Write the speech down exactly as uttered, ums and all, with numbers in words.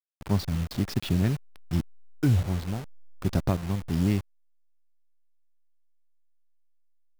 point, c'est un outil exceptionnel. Et heureusement que tu n'as pas besoin de payer